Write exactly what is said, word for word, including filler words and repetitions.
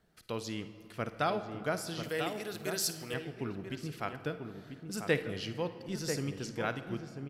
в този квартал, кога са живели и разбира се по няколко любопитни факта за техния живот и за самите сгради, които